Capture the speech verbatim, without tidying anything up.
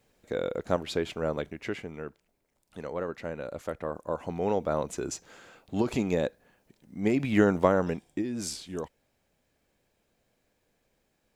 a, a conversation around like nutrition or, you know, whatever, trying to affect our, our hormonal balances, looking at maybe your environment is your